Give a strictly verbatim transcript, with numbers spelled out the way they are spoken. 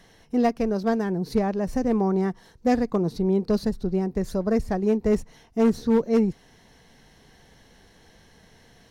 en la que nos van a anunciar la ceremonia de reconocimientos a estudiantes sobresalientes en su edición.